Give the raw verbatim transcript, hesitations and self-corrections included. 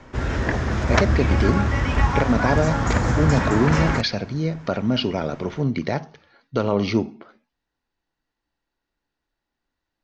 Aquest capitell rematava una columna que servia per mesurar la profunditat de l'aljub.